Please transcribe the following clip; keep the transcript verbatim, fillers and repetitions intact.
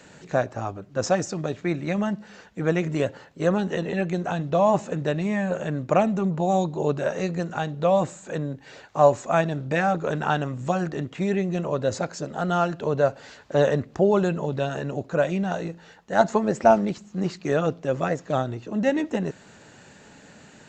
haben. Das heißt zum Beispiel, jemand, überleg dir, jemand in irgendein Dorf in der Nähe in Brandenburg oder irgendein Dorf in, auf einem Berg, in einem Wald in Thüringen oder Sachsen-Anhalt oder äh, in Polen oder in Ukraine, der hat vom Islam nichts nicht gehört, der weiß gar nicht. Und der nimmt den